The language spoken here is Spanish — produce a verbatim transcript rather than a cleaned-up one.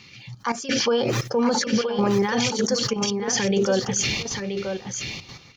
Así fue como su comunidad sus primeros agrícolas.